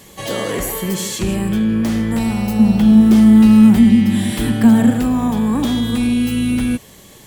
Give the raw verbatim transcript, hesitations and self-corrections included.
священной коровы.